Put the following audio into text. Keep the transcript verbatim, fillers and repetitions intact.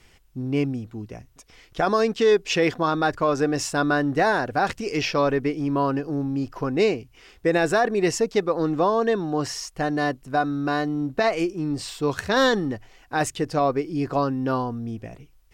نمی بودند. کما اینکه شیخ محمد کاظم سمندر وقتی اشاره به ایمان او میکنه به نظر میرسه که به عنوان مستند و منبع این سخن از کتاب ایقان نام میبره.